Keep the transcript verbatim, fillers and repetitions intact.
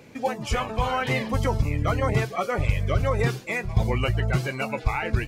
One jump on in, put your hand on your hip, other hand on your hip, and hobble like the captain of a pirate.